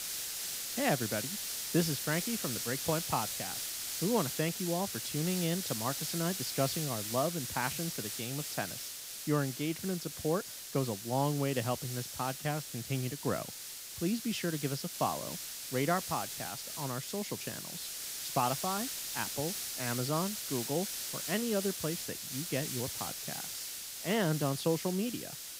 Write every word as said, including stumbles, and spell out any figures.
Hey everybody, this is Frankie from the Breakpoint Podcast. We want to thank you all for tuning in to Marcus and I discussing our love and passion for the game of tennis. Your engagement and support goes a long way to helping this podcast continue to grow. Please be sure to give us a follow, rate our podcast on our social channels, Spotify, Apple, Amazon, Google, or any other place that you get your podcasts, and on social media.